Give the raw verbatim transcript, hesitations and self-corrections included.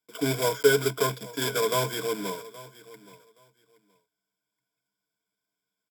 se trouve en faible quantité dans l'environnement.